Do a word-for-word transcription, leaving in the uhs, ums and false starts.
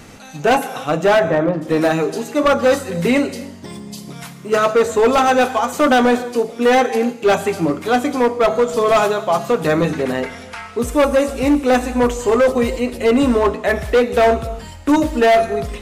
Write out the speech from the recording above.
दस हजार डैमेज देना है। उसके बाद गाइस डील यहाँ पे सोलह हजार पाँच सौ damage to player in classic mode. Classic mode पे आपको सोलह हजार पाँच सौ डैमेज देना है। उसके बाद guys in classic mode solo Q in any mode and take down to player with